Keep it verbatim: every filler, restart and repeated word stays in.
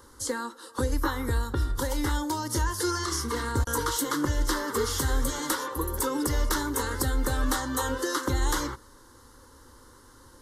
笑会烦扰，会让我加速了心跳。前的这个少年，懵懂着长大，长高慢慢的改。